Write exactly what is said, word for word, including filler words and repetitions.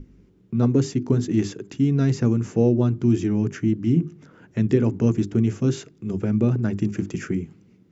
Number sequence is T nine seven four one two zero three B and date of birth is twenty-first November nineteen fifty-three.